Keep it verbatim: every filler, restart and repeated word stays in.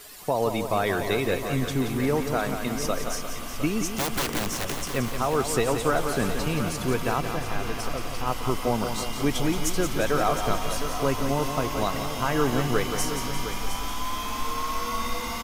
quality buyer data into real-time insights. These deeper insights empower sales reps and teams to adopt the habits of top performers, which leads to better outcomes, like more pipeline, higher win rates.